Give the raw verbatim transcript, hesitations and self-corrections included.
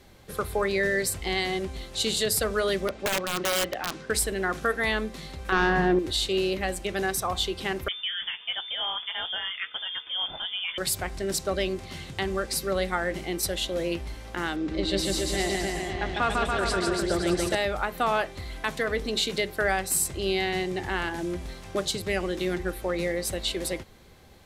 for four years, and she's just a really well-rounded um, person in our program. Um, she has given us all she can for respect in this building, and works really hard and socially um, is just, just, just a, a positive person in this building. So I thought after everything she did for us and um, what she's been able to do in her four years that she was a